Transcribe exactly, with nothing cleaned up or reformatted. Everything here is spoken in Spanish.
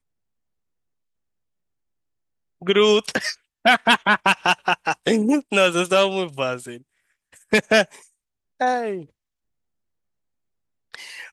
Groot. No, eso estaba muy fácil. Ay.